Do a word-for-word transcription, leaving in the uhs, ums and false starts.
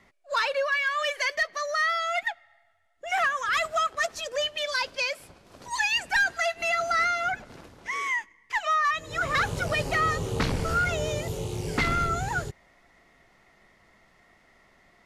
Why do I always end up alone? No, I won't let you leave me like this! Please don't leave me alone! Come on, you have to wake up! Please! No!